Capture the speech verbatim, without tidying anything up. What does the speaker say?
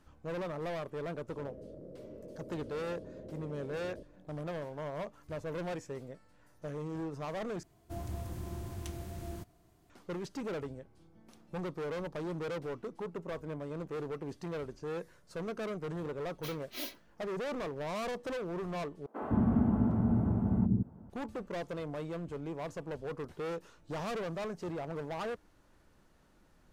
முதல்ல நல்ல வார்த்தையெல்லாம் கற்றுக்கணும். கற்றுக்கிட்டு இனிமேல் நம்ம என்ன பண்ணணும், நான் சொல்கிற மாதிரி செய்யுங்க. இது சாதாரண ஒரு விஸ்டிங்கர் அடிங்க. உங்கள் பேரோ உங்கள் பையன் பேரோ போட்டு கூட்டு பிரார்த்தனை மையம்னு பேர் போட்டு விஸ்டிங்கர் அடித்து சொந்தக்காரன் தெரிஞ்சவங்களுக்கெல்லாம் கொடுங்க. அது ஏதோ ஒரு நாள், வாரத்தில் ஒரு நாள் கூட்டு பிரார்த்தனை மையம் சொல்லி வாட்ஸ்அப்பில் போட்டுவிட்டு யார் வந்தாலும் சரி அவங்க வாய